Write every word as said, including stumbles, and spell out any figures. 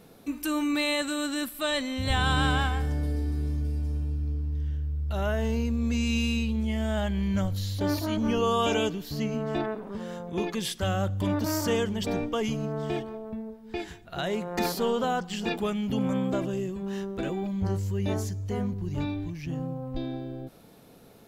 Sinto medo de falhar. Ai, minha Nossa Senhora do Cis, o que está a acontecer neste país? Ai, que saudades de quando mandava eu. Para onde foi esse tempo de apogeu?